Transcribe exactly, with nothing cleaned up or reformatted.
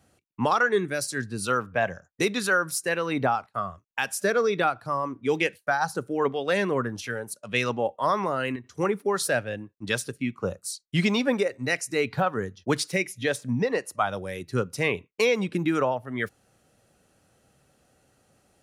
Modern investors deserve better. They deserve Steadily dot com. At Steadily dot com, you'll get fast, affordable landlord insurance available online twenty-four seven in just a few clicks. You can even get next day coverage, which takes just minutes, by the way, to obtain. And you can do it all from your